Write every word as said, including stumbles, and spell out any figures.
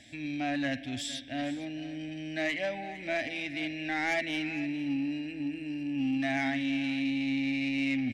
ثم لتسألن يومئذ عن النعيم.